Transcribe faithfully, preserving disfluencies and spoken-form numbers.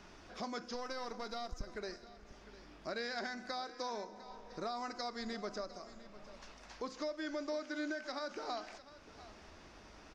हम चौड़े और बाजार सकड़े। अरे अहंकार तो रावण का भी नहीं बचा था, उसको भी मंदोदरी ने कहा था